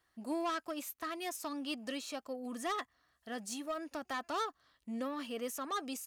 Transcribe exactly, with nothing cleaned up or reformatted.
गोवाको स्थानीय सङ्गीत दृश्यको ऊर्जा र जीवन्तता त नहेरेसम्म विस्मय